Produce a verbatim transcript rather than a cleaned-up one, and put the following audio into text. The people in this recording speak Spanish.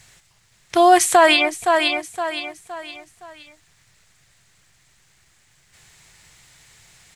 Todo está bien, está bien, está bien, está bien, está bien.